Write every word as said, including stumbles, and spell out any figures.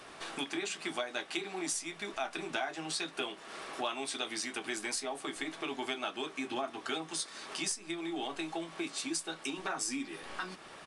no trecho que vai daquele município a Trindade, no Sertão. O anúncio da visita presidencial foi feito pelo governador Eduardo Campos, que se reuniu ontem com um petista em Brasília.